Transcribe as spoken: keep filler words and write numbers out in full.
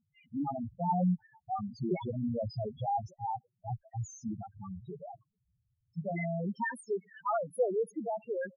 You want to sign um, to yeah. join the website, jobs at f s c dot com. Fantastic. All right, so let's get back here.